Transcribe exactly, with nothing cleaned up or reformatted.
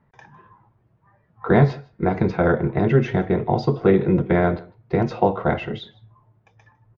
Grant McEntire and Andrew Champion also played in the band Dancehall Crashers.